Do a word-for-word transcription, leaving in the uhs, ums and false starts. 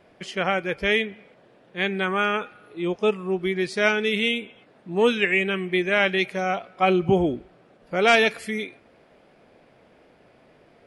الشهادتين إنما يقر بلسانه مذعنا بذلك قلبه، فلا يكفي